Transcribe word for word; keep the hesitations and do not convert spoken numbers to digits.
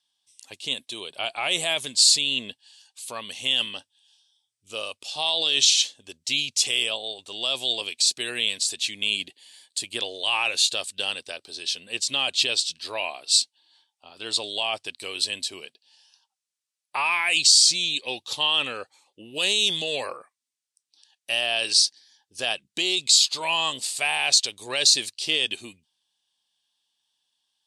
I can't do it. I, I haven't seen from him the polish, the detail, the level of experience that you need to get a lot of stuff done at that position. It's not just draws. Uh, there's a lot that goes into it. I see O'Connor way more as that big, strong, fast, aggressive kid who